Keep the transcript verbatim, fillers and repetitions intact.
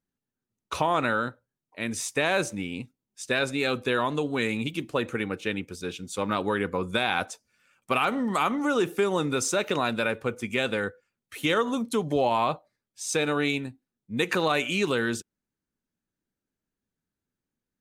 Connor and Stastny. Stastny out there on the wing. He can play pretty much any position, so I'm not worried about that. But I'm I'm really feeling the second line that I put together. Pierre-Luc Dubois centering Nikolai Ehlers.